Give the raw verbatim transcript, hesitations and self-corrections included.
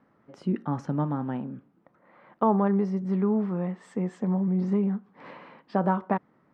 tu en ce moment même? Oh, moi, le musée du Louvre, c'est, c'est mon musée. Hein. J'adore Paris.